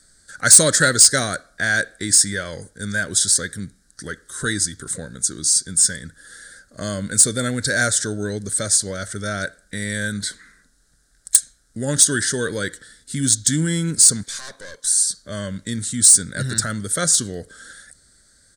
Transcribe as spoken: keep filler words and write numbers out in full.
I saw Travis Scott at A C L, and that was just like like crazy performance. It was insane. Um, and so then I went to Astroworld, the festival after that, and long story short, like he was doing some pop-ups um, in Houston at mm-hmm. the time of the festival,